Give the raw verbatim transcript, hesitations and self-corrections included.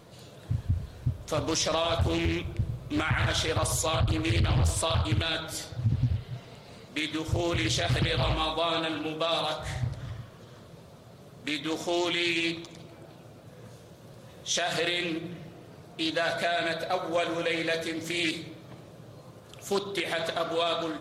فبشراكم معاشر الصائمين والصائمات بدخول شهر رمضان المبارك، بدخول شهر إذا كانت أول ليلة فيه فتحت أبواب